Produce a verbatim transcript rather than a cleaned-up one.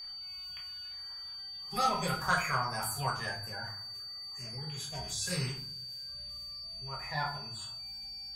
A little bit of pressure on that floor jack there, and we're just going to see what happens